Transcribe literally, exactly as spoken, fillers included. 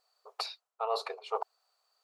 خلاص كده شكرا.